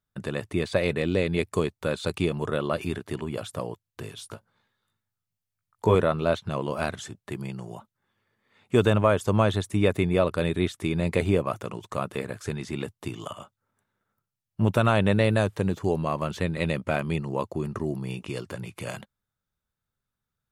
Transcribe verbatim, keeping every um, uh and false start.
telehtiessä edelleen ja koittaessa kiemurella irti lujasta otteesta. Koiran läsnäolo ärsytti minua, joten vaistomaisesti jätin jalkani ristiin enkä hievahtanutkaan tehdäkseni sille tilaa. Mutta nainen ei näyttänyt huomaavan sen enempää minua kuin ruumiin kieltänikään.